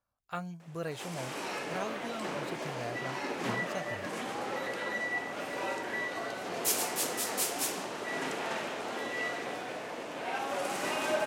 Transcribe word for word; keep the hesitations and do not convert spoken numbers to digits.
आं बोराय समाव रावबो आंखौ जोथोन लायाब्ला मा जागोन?